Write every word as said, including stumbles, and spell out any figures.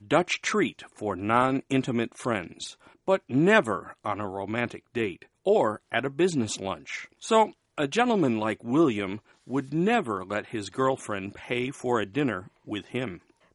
Dutch treat for non-intimate friends, but never on a romantic date or at a business lunch. So, a gentleman like William would never let his girlfriend pay for a dinner with him.